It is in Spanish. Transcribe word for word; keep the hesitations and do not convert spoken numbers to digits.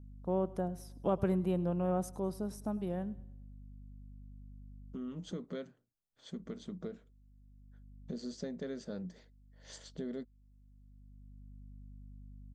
gotas o aprendiendo nuevas cosas también. Mm, súper, súper, súper. Eso está interesante. Yo creo